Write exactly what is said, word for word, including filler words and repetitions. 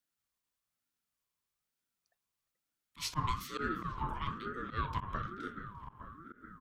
Esta mención lo borran en ninguna otra parte.